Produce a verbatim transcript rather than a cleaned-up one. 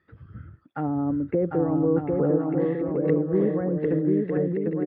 Um, gave their own little twist. They rearranged the music.